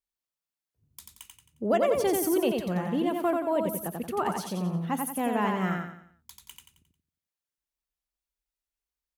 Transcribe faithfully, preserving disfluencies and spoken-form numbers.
Waɗancan su ne taurari na farko da suka fito a cikin hasken rana.